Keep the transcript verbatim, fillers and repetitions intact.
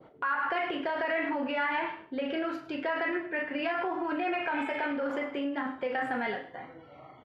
आपका टीकाकरण हो गया है, लेकिन उस टीकाकरण प्रक्रिया को होने में कम से कम दो से तीन हफ्ते का समय लगता है।